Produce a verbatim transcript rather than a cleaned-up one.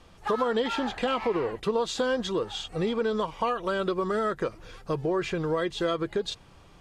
From our nation's capital to Los Angeles, and even in the heartland of America, abortion rights advocates